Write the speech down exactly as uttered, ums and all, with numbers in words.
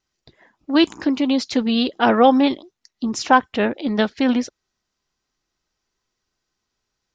Witt continues to be a roaming instructor in the Phillies organization.